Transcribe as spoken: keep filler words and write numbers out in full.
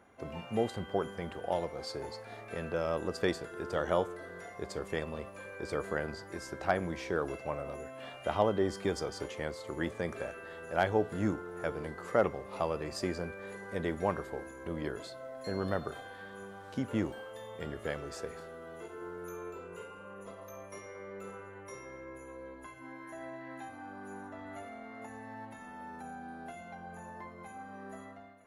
The most important thing to all of us is, and uh, let's face it, it's our health, it's our family, it's our friends, it's the time we share with one another. The holidays gives us a chance to rethink that, and I hope you have an incredible holiday season and a wonderful New Year's. And remember, keep you and your family safe.